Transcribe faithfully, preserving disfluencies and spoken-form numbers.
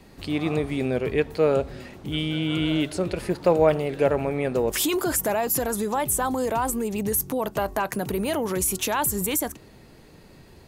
Ирины Винер, это и центр фехтования Ильгара Мамедова. В Химках стараются развивать самые разные виды спорта. Так, например, уже сейчас здесь от...